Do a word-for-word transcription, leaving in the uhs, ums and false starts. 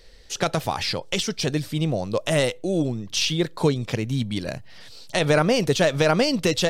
scatafascio e succede il finimondo. È un circo incredibile. È veramente, cioè veramente c'è,